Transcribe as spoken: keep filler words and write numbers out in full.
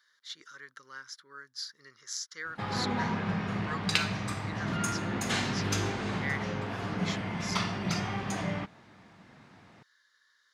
She uttered the last words in an hysterical scream and broke down in interfacing words, compared to emotions.